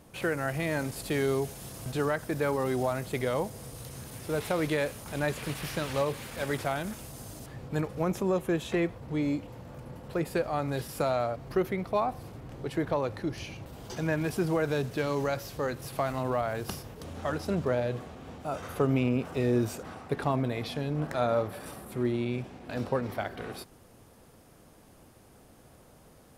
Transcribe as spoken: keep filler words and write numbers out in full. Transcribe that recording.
in our hands to direct the dough where we want it to go. So that's how we get a nice consistent loaf every time. And then once the loaf is shaped, we place it on this uh, proofing cloth, which we call a couche. And then this is where the dough rests for its final rise. Artisan bread, uh, for me, is the combination of three important factors.